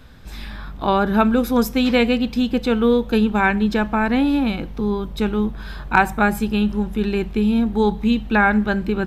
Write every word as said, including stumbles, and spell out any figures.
और हम लोग सोचते ही रह गए कि ठीक है चलो कहीं बाहर नहीं जा पा रहे हैं तो चलो आसपास ही कहीं घूम फिर लेते हैं। वो भी प्लान बनते